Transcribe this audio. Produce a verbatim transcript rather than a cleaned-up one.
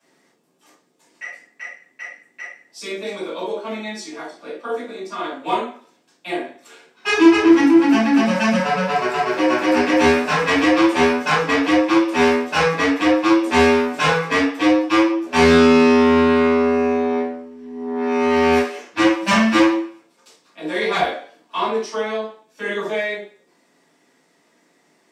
Same thing with the oboe coming in, so you have to play it perfectly in time. One, and. And there you have it. On the Trail, Feuerwehr.